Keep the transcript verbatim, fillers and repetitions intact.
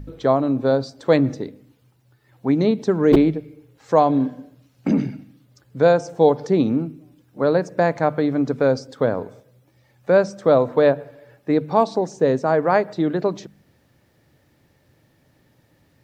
John and verse twenty. We need to read from verse fourteen. Well, let's back up even to verse twelve. Verse twelve, where the apostle says, I write to you, little children,